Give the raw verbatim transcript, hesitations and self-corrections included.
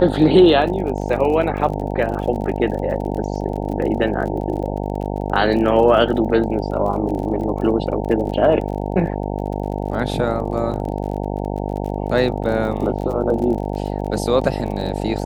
عارف ليه يعني، بس هو انا حبه كحب كده يعني، بس بعيدا عن ال... عن ان هو اخده بيزنس او اعمل منه فلوس او كده، مش عارف. ما شاء الله. طيب آم، بس هو لذيذ. بس واضح ان في